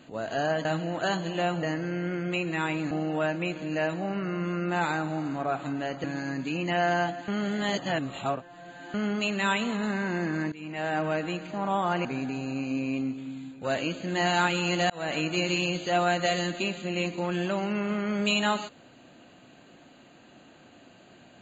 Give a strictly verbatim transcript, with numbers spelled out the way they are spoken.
وآتَاهُ أَهْلَهُ مِنْ عِنْدِهِ وَمِثْلَهُم مَّعَهُمْ رَحْمَةً مِّنْ عِندِنَا وَذِكْرَىٰ لِلْعَابِدِينَ وَإِسْمَاعِيلَ وَإِدْرِيسَ وَذَا الْكِفْلِ كُلٌّ مِّنَ